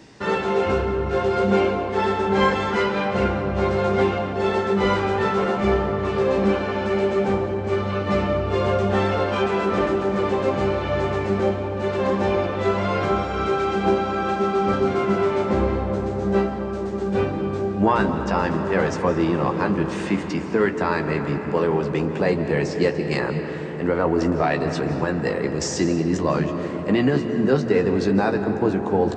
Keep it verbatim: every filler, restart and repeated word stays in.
One time in Paris for the, you know, one hundred fifty-third time maybe, Bolero was being played in Paris yet again, and Ravel was invited, so he went there. He was sitting in his lodge. And in those, in those days, there was another composer called